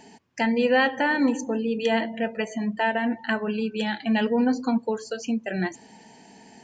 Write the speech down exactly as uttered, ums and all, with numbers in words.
Candidata a Miss Bolivia representaran a Bolivia en algunos concursos internacionales.